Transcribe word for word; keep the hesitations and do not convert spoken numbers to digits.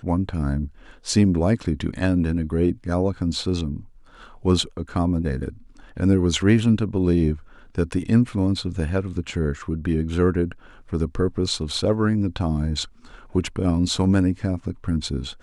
one time seemed likely to end in a great Gallican schism, was accommodated, and there was reason to believe that the influence of the head of the church would be exerted for the purpose of severing the ties which bound so many Catholic princes